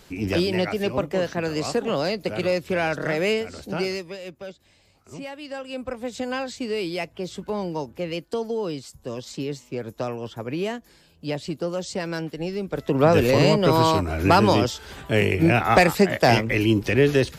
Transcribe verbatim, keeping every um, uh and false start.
Y, de y no tiene por qué dejar de serlo, ¿eh? Te claro, quiero decir al está, revés. Claro de, de, pues, ¿no? Si ha habido alguien profesional, ha sido ella, que supongo que de todo esto, si es cierto, algo sabría. Y así todo se ha mantenido imperturbable, de forma ¿eh? No, profesional. Vamos, decir, eh, perfecta. A, a, el interés de